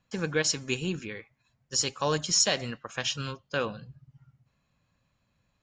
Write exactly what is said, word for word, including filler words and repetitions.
"Passive-aggressive behavior," the psychologist said in a professional tone.